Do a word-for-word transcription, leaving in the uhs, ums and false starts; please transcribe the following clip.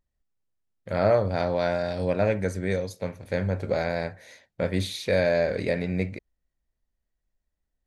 اه، هو هو لغى الجاذبية أصلا، ففاهم هتبقى مفيش آه، يعني النج